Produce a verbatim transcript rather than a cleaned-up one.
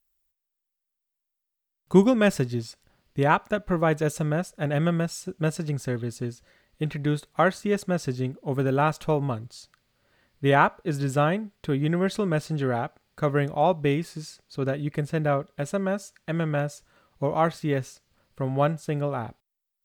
Google Messages, the app that provides S M S and M M S messaging services, introduced R C S messaging over the last twelve months. The app is designed to a universal messenger app covering all bases so that you can send out S M S, M M S, or R C S from one single app.